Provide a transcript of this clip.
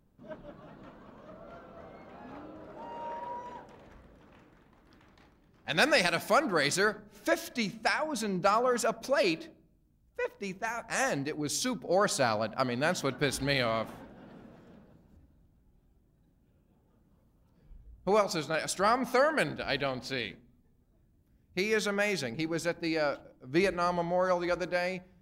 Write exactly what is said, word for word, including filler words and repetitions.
And then they had a fundraiser, fifty thousand dollars a plate, fifty thousand dollars, and it was soup or salad. I mean, that's what pissed me off. Who else is not? Strom Thurmond, I don't see. He is amazing. He was at the uh, Vietnam Memorial the other day.